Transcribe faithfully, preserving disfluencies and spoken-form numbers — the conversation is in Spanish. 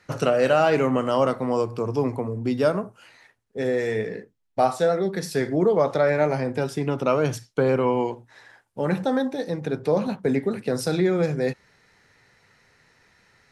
traer a Iron Man ahora como Doctor Doom, como un villano, eh, va a ser algo que seguro va a traer a la gente al cine otra vez, pero honestamente, entre todas las películas que han salido desde